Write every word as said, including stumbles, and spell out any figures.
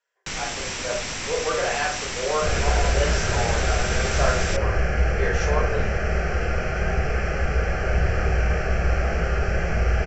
I think that we're, we're going to have some more and all of this on uh, Inside the Storm here shortly.